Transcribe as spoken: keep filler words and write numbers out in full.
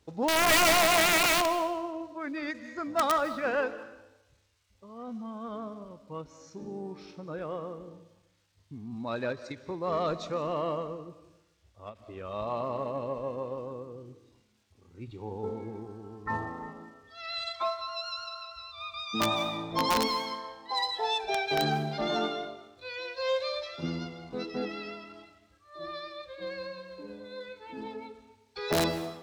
Любовник знает, она послушная, молясь и плача, опять придет.